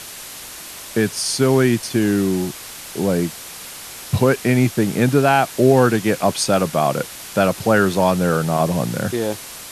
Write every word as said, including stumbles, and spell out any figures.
it's silly to like put anything into that or to get upset about it that a player's on there or not on there. Yeah.